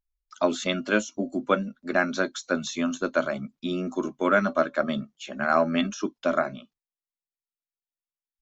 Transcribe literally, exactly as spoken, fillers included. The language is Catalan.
Els centres ocupen grans extensions de terreny i incorporen aparcament, generalment subterrani.